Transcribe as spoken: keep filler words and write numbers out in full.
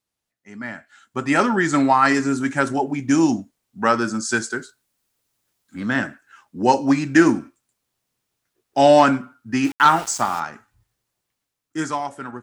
Amen. But the other reason why is, is because what we do, brothers and sisters, amen, what we do on the outside is often a